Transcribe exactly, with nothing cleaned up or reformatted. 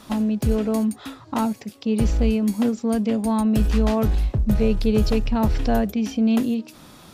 devam ediyorum. Artık geri sayım hızla devam ediyor ve gelecek hafta dizinin ilk